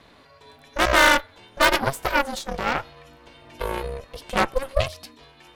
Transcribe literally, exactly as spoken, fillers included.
Haha, war der Osterhase schon da? Ähm, ich glaube noch nicht.